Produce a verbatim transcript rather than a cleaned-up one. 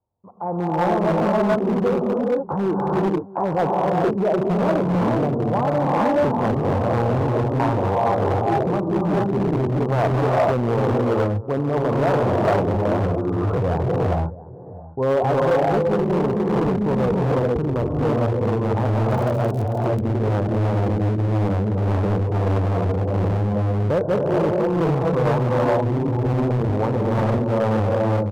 I mean, why I, I was like, yeah, it's not a problem. Why do I don't when no one else is yeah, yeah. Well, I I think it's sort of pretty much that that's the thing